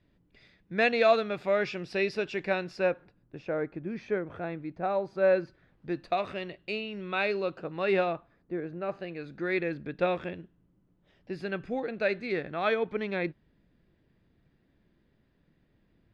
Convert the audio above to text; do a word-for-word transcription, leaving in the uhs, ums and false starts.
Many other Mefarshim say such a concept. The Shari Kedusha, Reb Chaim Vital says, B'tachin ein maila kamayha. There is nothing as great as B'tachin. This is an important idea, an eye-opening idea.